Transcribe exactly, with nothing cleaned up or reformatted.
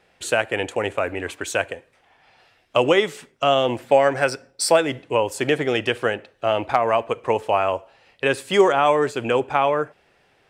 per second and twenty-five meters per second. A wave um, farm has slightly, well, significantly different um, power output profile. It has fewer hours of no power,